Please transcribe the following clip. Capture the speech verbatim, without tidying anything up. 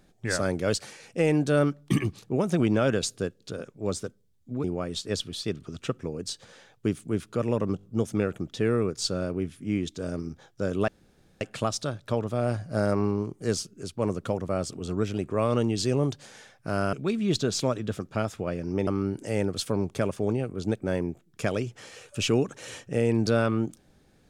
yeah. saying goes. And um, one thing we noticed that uh, was that, anyways, as we've said with the triploids, we've we've got a lot of North American material. It's uh, we've used um, the late cluster cultivar um, is is one of the cultivars that was originally grown in New Zealand. Uh, we've used a slightly different pathway, in many, um, and it was from California. It was nicknamed Cali for short, and um,